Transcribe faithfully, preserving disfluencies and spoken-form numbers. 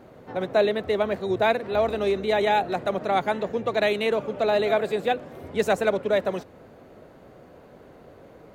Lamentablemente vamos a ejecutar la orden, hoy en día ya la estamos trabajando junto a Carabineros, junto a la delegada presidencial, y esa es la postura de esta municipalidad.